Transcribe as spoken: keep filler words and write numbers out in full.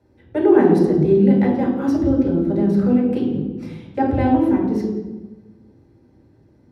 Men nu har jeg lyst til at dele, at jeg også er blevet glad for deres kollagen. Jeg blander faktisk